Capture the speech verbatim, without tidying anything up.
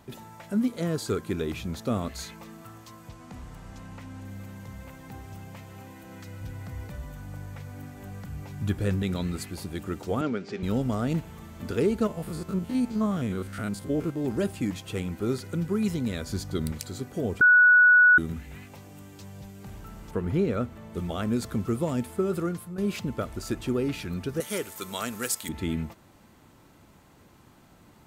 and the air circulation starts. Depending on the specific requirements in your mine, Dräger offers a complete line of transportable refuge chambers and breathing air systems to support your room. From here, the miners can provide further information about the situation to the head of the mine rescue team.